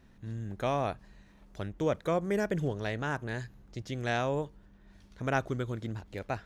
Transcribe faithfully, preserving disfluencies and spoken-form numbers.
อืมก็ผลตรวจก็ไม่น่าเป็นห่วงอะไรมากนะจริงๆแล้วธรรมดาคุณเป็นคนกินผักเยอะป่ะ